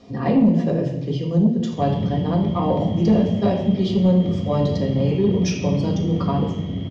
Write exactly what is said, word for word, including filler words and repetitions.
In eigenen Veröffentlichungen betreut Brennan auch Wiederveröffentlichungen befreundeter Label und sponsert lokale